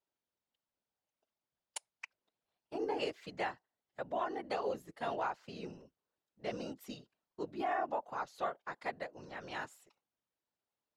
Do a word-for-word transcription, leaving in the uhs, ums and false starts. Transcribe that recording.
Inda yɛ fida, ɛbɔ no da ozikan wɔ afe yi mu. Dɛm nti, obiara bɔkɔ asɔr akada onyame ase.